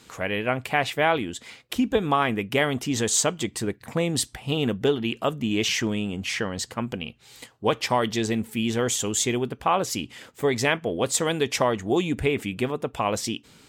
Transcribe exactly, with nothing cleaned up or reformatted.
credited on cash values. Keep in mind that guarantees are subject to the claims paying ability of the issuing insurance company. What charges and fees are associated with the policy? For example, what surrender charge will you pay if you give up the policy